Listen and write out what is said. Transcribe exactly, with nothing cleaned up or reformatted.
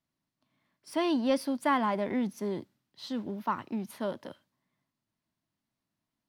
所以耶稣再来的日子是无法预测的。